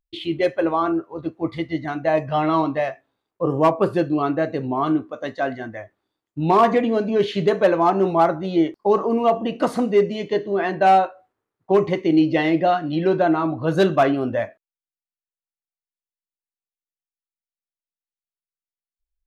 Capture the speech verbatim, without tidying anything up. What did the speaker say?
शहीदे पहलवान उहदे कोठे ते जांदा है, गाना होंदा है और वापस जदों आंदा है तो मां नूं पता चल जाता है। मां जिहड़ी होंदी है शहीदे पहलवान नूं मारदी है और उन्होंने अपनी कसम दे दी है कि तू ऐंदा कोठे ते नहीं जाएगा। नीलो का नाम गजल बाई होंदा है।